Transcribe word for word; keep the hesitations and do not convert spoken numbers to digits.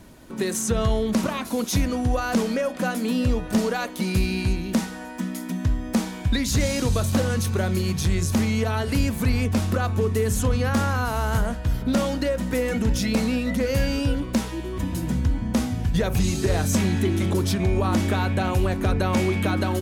Tesão pra continuar o meu caminho por aqui. Ligeiro bastante pra me desviar, livre pra poder sonhar. Não dependo de ninguém. E a vida é assim, tem que continuar. Cada um é cada um e cada um